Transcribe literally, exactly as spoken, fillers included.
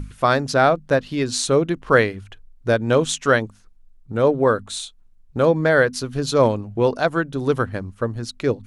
finds out that he is so depraved that no strength, no works, no merits of his own will ever deliver him from his guilt.